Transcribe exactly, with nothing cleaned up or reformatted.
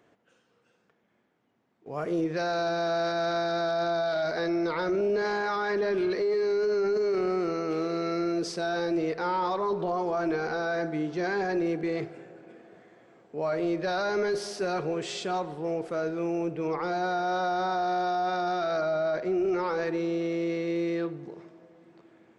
وإذا أنعمنا على الإنسان أعرض ونأى بجانبه وإذا مسه الشر فذو دعاء عريض